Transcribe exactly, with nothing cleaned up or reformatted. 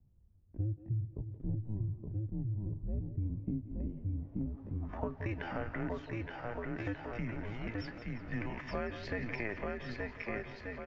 fourteen hundred, fourteen hundred, zero five seconds.